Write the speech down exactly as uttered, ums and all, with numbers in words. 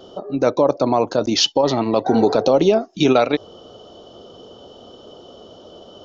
d'acord amb el que disposen la convocatòria i la resta